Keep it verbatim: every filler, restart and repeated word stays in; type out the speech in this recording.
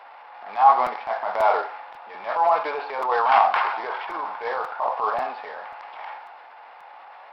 I'm now going to connect my battery. You never want to do this the other way around because you got two bare upper ends here.